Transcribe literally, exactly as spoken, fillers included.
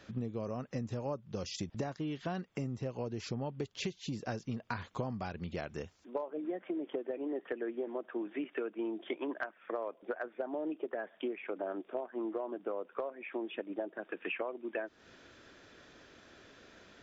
نگاران انتقاد داشتید. دقیقاً انتقاد شما به چه چیز از این احکام برمیگرده؟ واقعیت اینه که در این اطلاعیه ما توضیح دادیم که این افراد از زمانی که دستگیر شدن تا هنگام دادگاهشون شدیداً تحت فشار بودن.